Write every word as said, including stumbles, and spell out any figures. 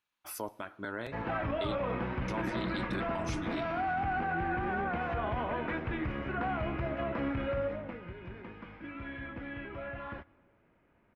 Fort McMurray et janvier et de en juillet.